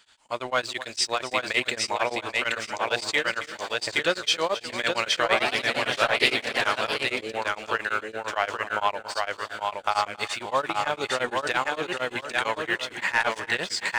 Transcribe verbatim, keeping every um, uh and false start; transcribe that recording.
Otherwise, you can select the make and model of the printer from the list here. If it doesn't show up, you may want to try it. You may want to update the download or printer driver model. Driver model. Um, if you already have the driver downloaded, driver down over here to have disk.